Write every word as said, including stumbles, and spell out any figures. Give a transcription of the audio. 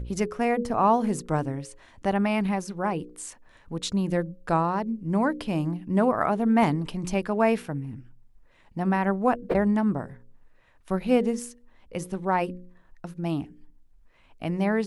He declared to all his brothers that a man has rights, which neither God nor king nor other men can take away from him, no matter what their number. For his is the right of man, and there is